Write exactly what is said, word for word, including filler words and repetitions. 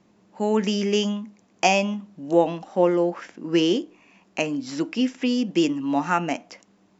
Ho Lee Ling Anne Wong Holloway and Zulkifli Bin Mohamed